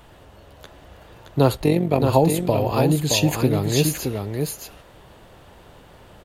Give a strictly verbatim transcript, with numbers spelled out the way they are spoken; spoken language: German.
Nachdem beim Nachdem Hausbau beim einiges Hausbau schiefgegangen ist, ist